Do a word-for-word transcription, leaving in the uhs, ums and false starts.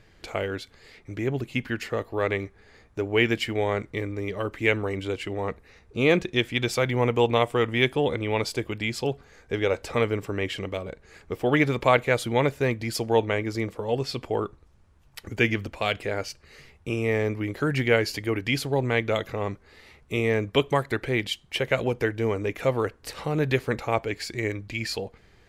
tires and be able to keep your truck running the way that you want in the R P M range that you want. And if you decide you want to build an off-road vehicle and you want to stick with diesel, they've got a ton of information about it. Before we get to the podcast, we want to thank Diesel World Magazine for all the support that they give the podcast. And we encourage you guys to go to diesel world mag dot com and bookmark their page. Check out what they're doing. They cover a ton of different topics in diesel.